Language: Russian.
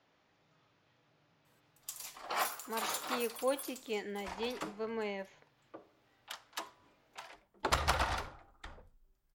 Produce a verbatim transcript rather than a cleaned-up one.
Морские котики на день вэ эм эф.